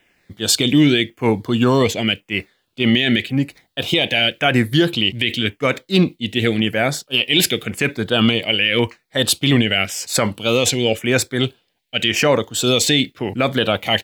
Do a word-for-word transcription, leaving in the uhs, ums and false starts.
bliver skældt ud ikke, på, på Euros om, at det, det er mere mekanik, at her, der, der er det virkelig viklet godt ind i det her univers, og jeg elsker konceptet der med at lave, have et spilunivers, som breder sig ud over flere spil, og det er sjovt at kunne sidde og se på Love Letter-karakterer,